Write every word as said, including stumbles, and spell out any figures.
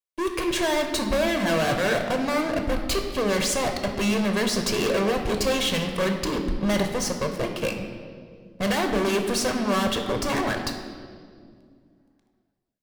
He contrived to bear, however, among a particular set at the university a reputation for deep metaphysical thinking, and I believe for some logical talent.